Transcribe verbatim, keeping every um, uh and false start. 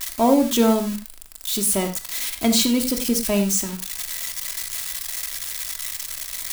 "Oh, John," she said, and she lifted his face up.